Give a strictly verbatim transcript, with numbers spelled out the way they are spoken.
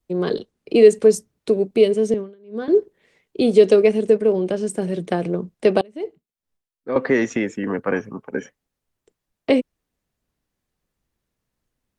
animal. Y después tú piensas en un animal y yo tengo que hacerte preguntas hasta acertarlo. ¿Te parece? Ok, sí, sí, me parece, me parece. Eh,